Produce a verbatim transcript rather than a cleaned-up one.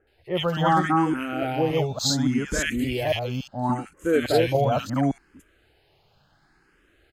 every morning uh, we'll see you back here on Thursday morning.